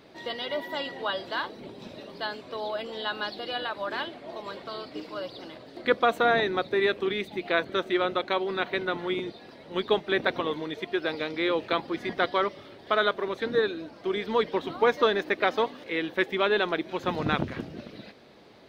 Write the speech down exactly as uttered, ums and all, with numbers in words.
Tener esa igualdad tanto en la materia laboral como en todo tipo de género. ¿Qué pasa en materia turística? Estás llevando a cabo una agenda muy, muy completa con los municipios de Angangueo, Ocampo y Zitácuaro para la promoción del turismo y, por supuesto, en este caso, el Festival de la Mariposa Monarca.